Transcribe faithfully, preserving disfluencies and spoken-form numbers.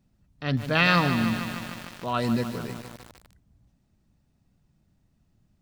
and bound by iniquity.